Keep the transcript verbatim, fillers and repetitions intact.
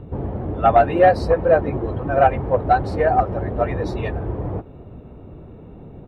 L'abadia sempre ha tingut una gran importància al territori de Siena.